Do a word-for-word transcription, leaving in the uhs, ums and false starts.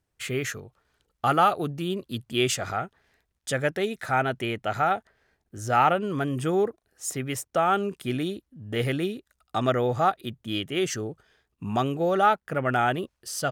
शेषु अलाउद्दीन् इत्येषः चगतैखानतेतः ज़ारन्मन्ज़ूर्, सिविस्तान् किली, देहली, अमरोहा इत्येतेषु मंगोलाक्रमणानि सप्त